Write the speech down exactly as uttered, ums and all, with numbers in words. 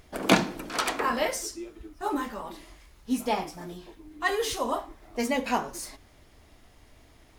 Alice? Oh, my God. He's dead, Mummy. Are you sure? There's no pulse.